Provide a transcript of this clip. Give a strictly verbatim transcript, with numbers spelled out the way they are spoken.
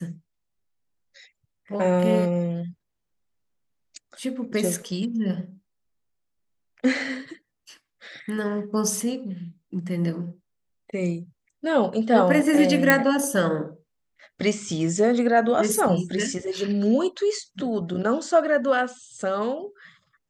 Porque, Ah, tipo, deixa eu... pesquisa, não consigo, entendeu? Sei. Não, Eu então, preciso de é, graduação. precisa de graduação, Precisa. precisa de muito estudo, não só graduação,